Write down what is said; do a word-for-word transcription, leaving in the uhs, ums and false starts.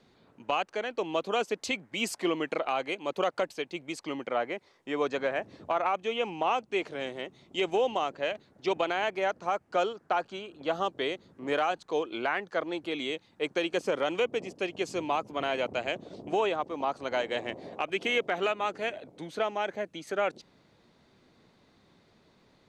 बात करें तो मथुरा से ठीक बीस किलोमीटर आगे, मथुरा कट से ठीक बीस किलोमीटर आगे ये वो जगह है। और आप जो ये मार्ग देख रहे हैं ये वो मार्ग है जो बनाया गया था कल, ताकि यहाँ पे मिराज को लैंड करने के लिए एक तरीके से रनवे पे जिस तरीके से मार्क्स बनाया जाता है वो यहाँ पे मार्क्स लगाए गए हैं। अब देखिए ये पहला मार्ग है, दूसरा मार्ग है, तीसरा